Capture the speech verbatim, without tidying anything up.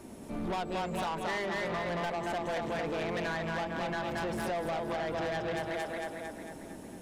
Loving soccer is the moment that'll separate for the game, and I'm lucky enough to still love what I do every day.